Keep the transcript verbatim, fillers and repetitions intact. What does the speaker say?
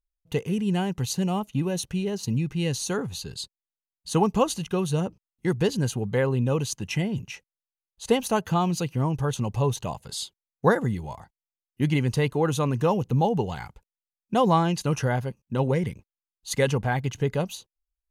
to eighty-nine percent off U S P S and U P S services. So when postage goes up, your business will barely notice the change. Stamps dot com is like your own personal post office, wherever you are. You can even take orders on the go with the mobile app. No lines, no traffic, no waiting. Schedule package pickups,